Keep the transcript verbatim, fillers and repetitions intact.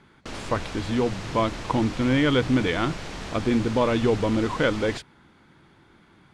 faktiskt jobba kontinuerligt med det. Att inte bara jobba med dig själv.